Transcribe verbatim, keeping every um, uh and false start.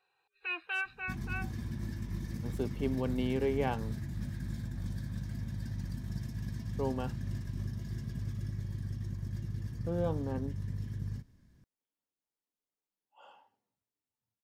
หนังสือพิมพ์วันนี้หรือยังรู้ไหมเรื่องนั้น